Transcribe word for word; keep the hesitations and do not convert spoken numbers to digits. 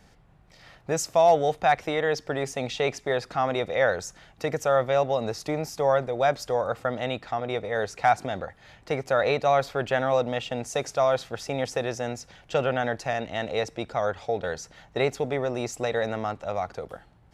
This fall, Wolfpack Theater is producing Shakespeare's Comedy of Errors. Tickets are available in the student store, the web store, or from any Comedy of Errors cast member. Tickets are eight dollars for general admission, six dollars for senior citizens, children under ten, and A S B card holders. The dates will be released later in the month of October.